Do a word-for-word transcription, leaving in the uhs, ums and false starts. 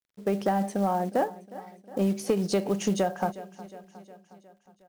beklenti vardı. E, yükselecek, uçacak.